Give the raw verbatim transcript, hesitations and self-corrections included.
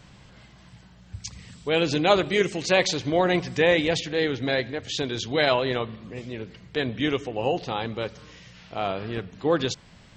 Well, it's another beautiful Texas morning today. Yesterday was magnificent as well. You know, you know, been beautiful the whole time, but uh, you know, gorgeous.